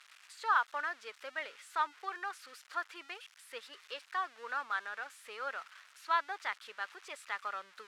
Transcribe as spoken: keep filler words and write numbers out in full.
ଆପଣ ଯେତେବେଳେ ସମ୍ପୂର୍ଣ୍ଣ ସୁସ୍ଥ ଥିବେ ସେହି ଏକା ଗୁଣମାନର ସେଓର ସ୍ୱାଦ ଚାଖିବାକୁ ଚେଷ୍ଟା କରନ୍ତୁ।